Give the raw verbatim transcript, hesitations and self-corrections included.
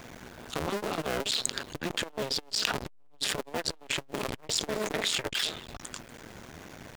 Among others, electrolyzers have been used for the resolution of ice smooth mixtures.